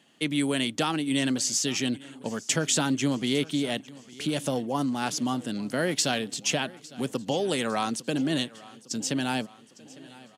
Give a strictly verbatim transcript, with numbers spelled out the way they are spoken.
You win a dominant unanimous decision over Turksan Jumabieki at P F L one last month, and very excited to chat with the bull later on. It's been a minute since him and I have